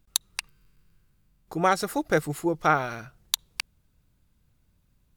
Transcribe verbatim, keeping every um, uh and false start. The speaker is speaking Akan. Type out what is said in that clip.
Kumasefo pɛ fufuo paa.